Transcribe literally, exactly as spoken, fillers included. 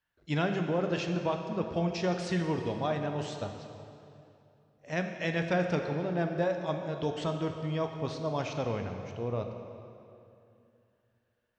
İnancım bu arada şimdi baktım da Pontiac Silverdome aynen o stand. Hem N F L takımının hem de doksan dört Dünya Kupası'nda maçlar oynanmış. Doğru adım.